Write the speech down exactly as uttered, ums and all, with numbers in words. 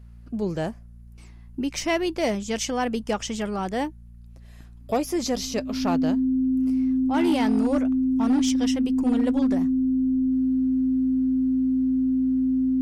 Булды. Бик шәп иде, җырчылар бик яхшы җырлады. Кайсы җырчы ошады? Алия Нур, аның чыгышы бик күңелле булды.